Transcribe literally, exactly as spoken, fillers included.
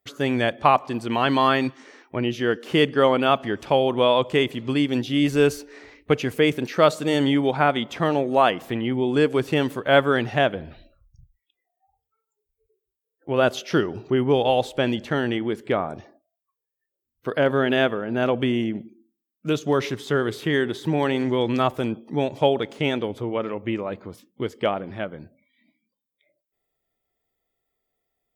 First thing that popped into my mind when as you're a kid growing up, you're told, well, okay, if you believe in Jesus, put your faith and trust in Him, you will have eternal life and you will live with Him forever in heaven. Well, that's true. We will all spend eternity with God forever and ever, and that'll be this worship service here this morning. Will nothing won't hold a candle to what it'll be like with, with God in heaven.